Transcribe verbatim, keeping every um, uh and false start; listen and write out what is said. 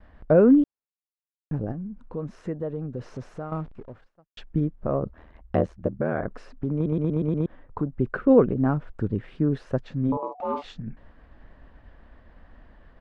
only Helen, considering the society of such people as the Burkes, could be cruel enough to refuse such an invitation.